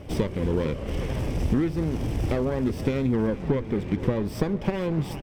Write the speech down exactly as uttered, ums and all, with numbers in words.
second away. The reason I wanted to stand here real quick is because sometimes